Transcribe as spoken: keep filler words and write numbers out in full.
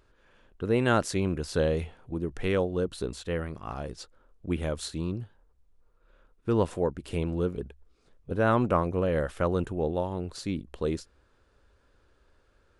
Do they not seem to say, with their pale lips and staring eyes, "We have seen"? Villefort became livid. Madame Danglars fell into a long seat placed